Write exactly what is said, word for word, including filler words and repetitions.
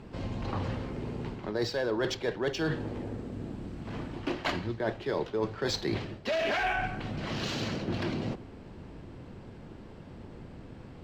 What do they say, the rich get richer? And who got killed? Bill Christie. Take it!